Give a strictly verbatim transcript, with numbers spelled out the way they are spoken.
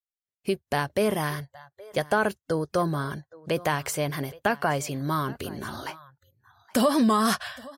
hyppää perään ja tarttuu Tomaan vetääkseen hänet takaisin maan pinnalle. Toma!